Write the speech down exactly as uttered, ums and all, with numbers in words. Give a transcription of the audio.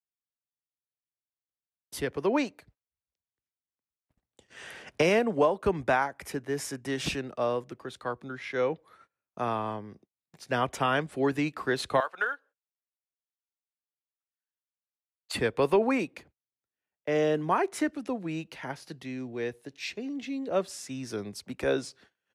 Tip of the week. And welcome back to this edition of the Chris Carpenter Show. Um, it's now time for the Chris Carpenter Tip of the Week. And my tip of the week has to do with the changing of seasons, because